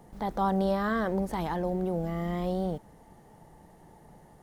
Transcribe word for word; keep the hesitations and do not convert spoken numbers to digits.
แต่ตอนเนี้ยมึงใส่อารมณ์อยู่ไง